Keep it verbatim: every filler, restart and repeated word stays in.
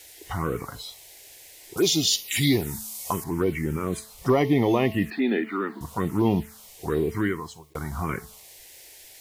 paradise. Missus Kean, Uncle Reggie announced, dragging a lanky teenager into the front room where the three of us were getting high.